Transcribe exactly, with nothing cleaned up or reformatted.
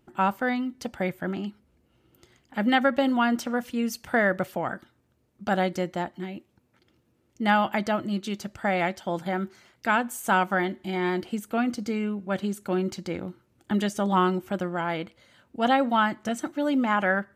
offering to pray for me. I've never been one to refuse prayer before, but I did that night. No, I don't need you to pray, I told him. God's sovereign, and he's going to do what he's going to do. I'm just along for the ride. What I want doesn't really matter